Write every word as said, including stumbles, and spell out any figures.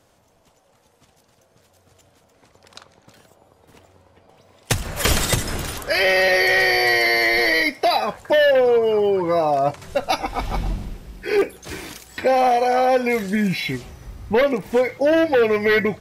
Eita porra! Caralho, bicho! Mano, foi uma no meio do